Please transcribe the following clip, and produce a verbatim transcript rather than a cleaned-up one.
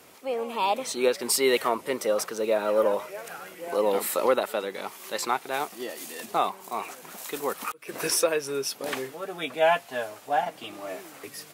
Spoonhead. So you guys can see they call them pintails because they got a little, little. Where'd that feather go? Did I just knock it out? Yeah, you did. Oh, oh, good work. Look at the size of the spider. What do we got to whack him with?